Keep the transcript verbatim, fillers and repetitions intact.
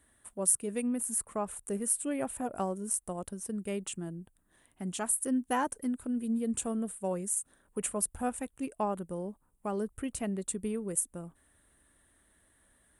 was giving Missus Croft the history of her eldest daughter's engagement, and just in that inconvenient tone of voice, which was perfectly audible, while it pretended to be a whisper.